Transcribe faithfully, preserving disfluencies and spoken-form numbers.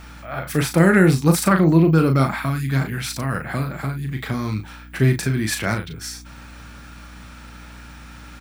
Uh, for starters, let's talk a little bit about how you got your start. How, how did you become creativity strategist?